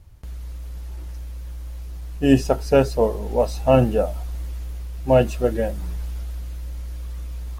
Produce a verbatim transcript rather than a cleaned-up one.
His successor was Hanja Maijwegen.